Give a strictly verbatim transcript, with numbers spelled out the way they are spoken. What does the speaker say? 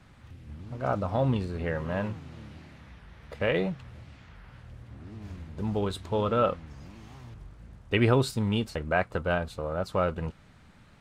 My God, the homies are here, man. Okay. Them boys pull it up. They be hosting meets like back to back, so that's why I've been